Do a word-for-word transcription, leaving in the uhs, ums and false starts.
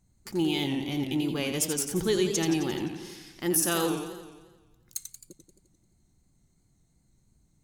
me in in any way. This was completely genuine. And so